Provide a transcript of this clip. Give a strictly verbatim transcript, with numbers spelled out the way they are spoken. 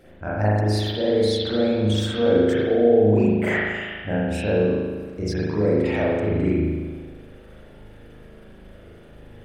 I've had this very strange throat all week, and so it's a great help indeed.